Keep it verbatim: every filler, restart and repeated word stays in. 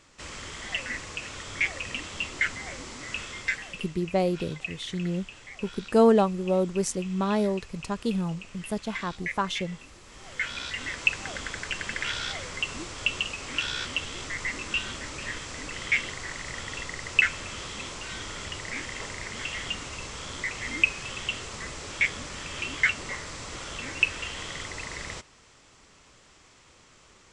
It could be very dangerous, she knew. Who could go along the road whistling My Old Kentucky Home in such a happy fashion?